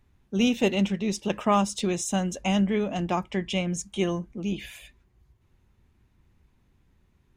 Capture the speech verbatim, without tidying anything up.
Leaf had introduced lacrosse to his sons Andrew and Doctor James Gill Leaf.